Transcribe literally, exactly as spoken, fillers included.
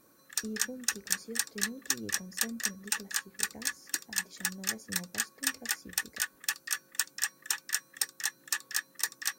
I punti così ottenuti gli consentono di classificarsi al diciannovesimo posto in classifica.